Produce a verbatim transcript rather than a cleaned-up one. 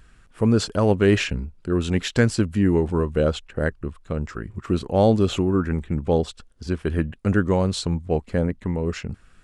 From this elevation, there was an extensive view over a vast tract of country, which was all disordered and convulsed as if it had undergone some volcanic commotion.